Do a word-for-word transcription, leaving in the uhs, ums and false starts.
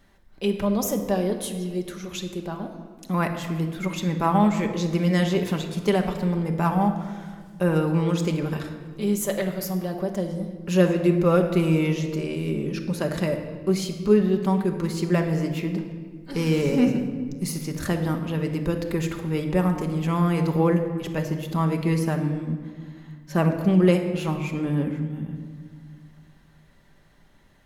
Et pendant cette période, tu vivais toujours chez tes parents ? Ouais, je vivais toujours chez mes parents. Je, j'ai déménagé, enfin j'ai quitté l'appartement de mes parents euh, au moment où j'étais libraire. Et ça, elle ressemblait à quoi ta vie ? J'avais des potes et j'étais, je consacrais aussi peu de temps que possible à mes études. Et, et c'était très bien. J'avais des potes que je trouvais hyper intelligents et drôles. Et je passais du temps avec eux. Ça me, ça me comblait. Genre, je me... Je me...